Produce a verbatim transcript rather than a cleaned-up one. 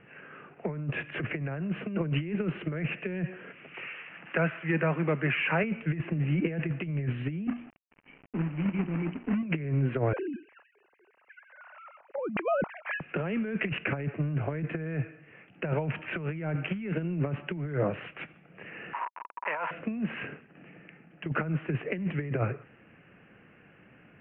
und zu Finanzen. Und Jesus möchte, dass wir darüber Bescheid wissen, wie er die Dinge sieht und wie wir damit umgehen sollen. Drei Möglichkeiten heute darauf zu reagieren, was du hörst. Erstens, du kannst es entweder